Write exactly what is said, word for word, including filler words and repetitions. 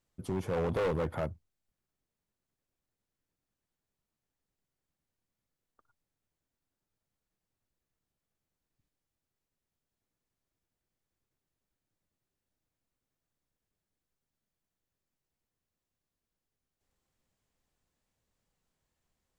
足球我都有在看。